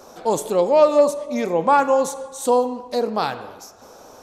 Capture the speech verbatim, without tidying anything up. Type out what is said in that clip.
Ostrogodos y romanos son hermanos.